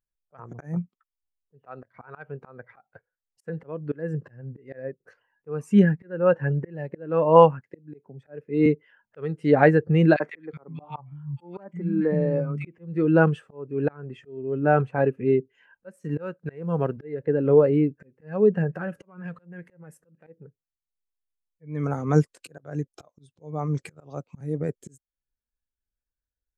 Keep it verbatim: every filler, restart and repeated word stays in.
فاهمك، فاهم؟ فاهمك. أنت عندك حق، أنا عارف إن أنت عندك حق، بس أنت برضه لازم تهند يعني تواسيها كده اللي هو تهندلها كده اللي هو آه هاكتب لِك ومش عارف إيه، طب أنتِ عايزة اتنين لأ أكتب لِك أربعة ووقت ال وتيجي تمضي يقول لها مش فاضي، يقول لها عندي شغل، يقول لها مش عارف إيه، بس اللي هو تنيّمها مرضية كده اللي هو إيه، ت تهاودها، أنت عارف طبعًا إحنا كنا بنعمل كده مع الستات بتاعتنا. يا ابني ما أنا عملت كده بقى لي بتاع أسبوع باعمل كده لغاية ما هي بقت تز